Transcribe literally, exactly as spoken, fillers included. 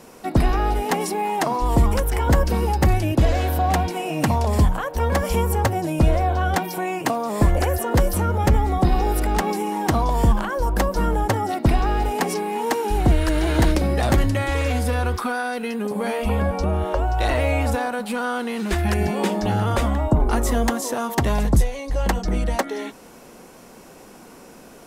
God is real. Oh. It's gonna be a pretty day for me. Oh. I throw my hands up in the air, I'm free. Oh. It's only time, I know my wounds gon' heal. Oh. I look around, I know that God is real. Seven days that I cried in the rain, days that I drowned in the pain. Now I tell myself that it ain't gonna be that day.